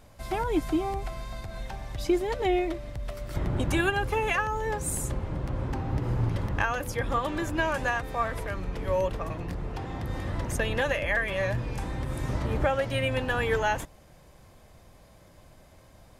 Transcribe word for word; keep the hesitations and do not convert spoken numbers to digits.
Can't really see her. She's in there. You doing okay, Alice? Alice, your home is not that far from your old home. So you know the area. You probably didn't even know your last